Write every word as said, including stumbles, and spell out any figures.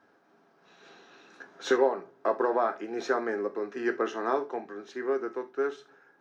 Segon, aprovar inicialment la plantilla personal comprensiva de totes